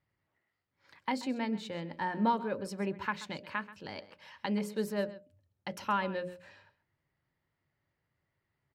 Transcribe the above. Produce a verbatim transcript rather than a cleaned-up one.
As you mentioned, uh, Margaret was a really passionate Catholic, and this was a, a time of